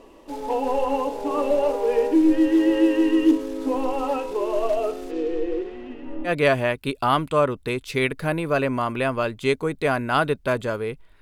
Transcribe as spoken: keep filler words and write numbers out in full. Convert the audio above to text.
ਮੰਨਿਆ ਗਿਆ ਹੈ ਕਿ ਆਮ ਤੌਰ ਉੱਤੇ ਛੇੜਖਾਨੀ ਵਾਲੇ ਮਾਮਲਿਆਂ ਵੱਲ ਜੇ ਕੋਈ ਧਿਆਨ ਨਾ ਦਿੱਤਾ ਜਾਵੇ